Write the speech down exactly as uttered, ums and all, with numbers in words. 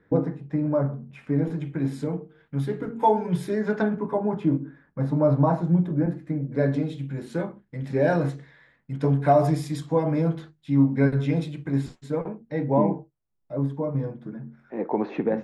outra que tem uma diferença de pressão. Não sei por qual, não sei exatamente por qual motivo, mas são umas massas muito grandes que tem gradiente de pressão entre elas, então causa esse escoamento, que o gradiente de pressão é sim. igual ao escoamento, né? É como se estivesse